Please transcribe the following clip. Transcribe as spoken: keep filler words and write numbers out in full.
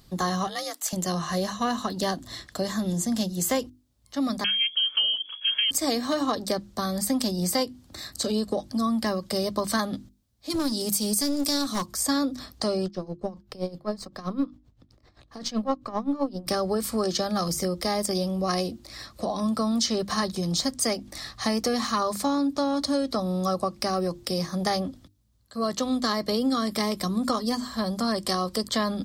大學呢日前就喺開學日舉行升旗儀式。中文大學即係開學日辦升旗儀式，屬於國安教育嘅一部分，希望以此增加學生對祖國嘅歸屬感。喺全國港澳研究會副會長劉兆佳就認為，國安公署派員出席係對校方多推動愛國教育嘅肯定。佢話中大俾外界感覺一向都係較激進。